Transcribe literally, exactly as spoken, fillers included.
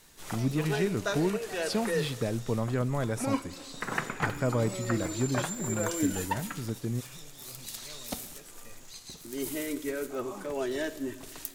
Vous dirigez le pôle Sciences digitales pour l'environnement et la santé. Après avoir étudié la biologie à l'Université de Lausanne, vous obtenez